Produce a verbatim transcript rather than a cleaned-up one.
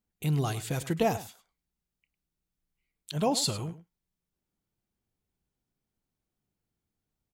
in life after death. And also,